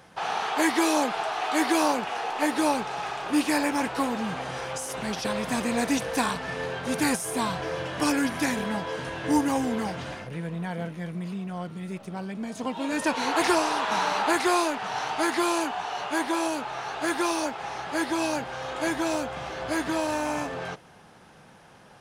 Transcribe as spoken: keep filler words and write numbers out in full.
E gol, e gol, e gol. Michele Marconi, specialità della ditta, di testa, palo interno, uno a uno. Arrivano in area Arghermellino e Benedetti, palla in mezzo, colpo di testa, e gol, e gol, e gol, e gol, e gol, e gol, e gol, e gol.